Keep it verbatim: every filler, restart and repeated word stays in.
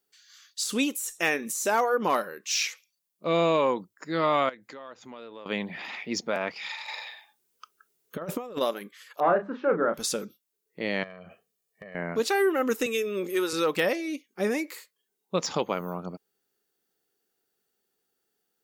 Sweets and Sour Marge. Oh, God. Garth Motherloving. He's back. Garth Motherloving. Oh, it's a sugar episode. Yeah. Yeah. Which I remember thinking it was okay, I think. Let's hope I'm wrong about it.